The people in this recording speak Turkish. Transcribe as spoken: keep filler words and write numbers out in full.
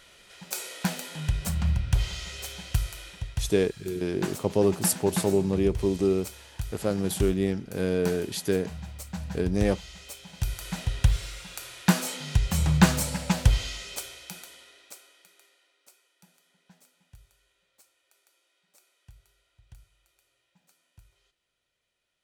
İşte e, kapalı spor salonları yapıldı. Efendime söyleyeyim e, işte e, ne yap